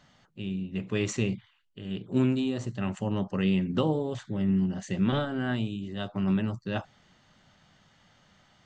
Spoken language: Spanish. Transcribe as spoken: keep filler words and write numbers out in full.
Y después ese, eh, un día se transforma por ahí en dos o en una semana y ya cuando menos te das